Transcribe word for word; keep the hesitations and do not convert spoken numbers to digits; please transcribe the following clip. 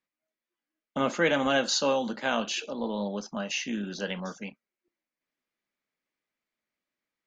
I'm afraid I might have soiled the couch a little with my shoes, Eddie Murphy.